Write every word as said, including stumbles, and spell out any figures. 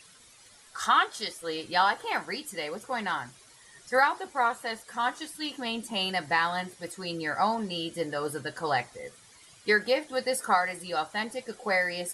Consciously, y'all, I can't read today. What's going on? Throughout the process, consciously maintain a balance between your own needs and those of the collective. Your gift with this card is the authentic Aquarius